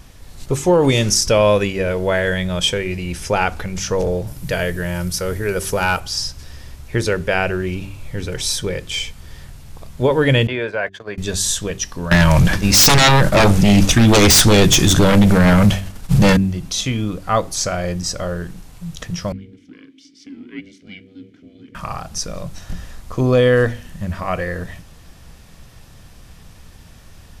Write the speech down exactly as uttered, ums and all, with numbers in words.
Before we install the uh, wiring, I'll show you the flap control diagram. So here are the flaps, here's our battery, here's our switch. What we're going to do is actually just switch ground. The center of the three-way switch is going to ground, then the two outsides are controlling the flaps. So I just label them cool and hot. So cool air and hot air.